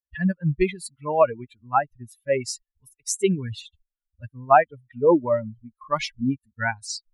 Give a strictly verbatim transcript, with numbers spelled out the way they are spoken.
kind of ambitious glory which lighted his face was extinguished, like the light of glowworms we crush beneath the grass.